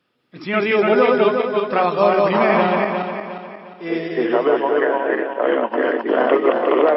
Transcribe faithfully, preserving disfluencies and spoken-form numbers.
El señor Diego Colón, trabajador de primera. Eh, sabemos que sabemos que